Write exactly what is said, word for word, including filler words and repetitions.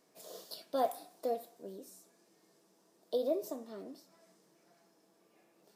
But there's Reese, Aiden sometimes,